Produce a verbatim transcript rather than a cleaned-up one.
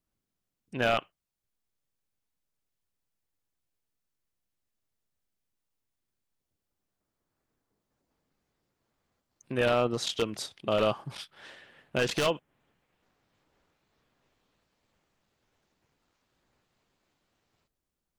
Ja, ja, das stimmt, leider. Ja, ich glaube,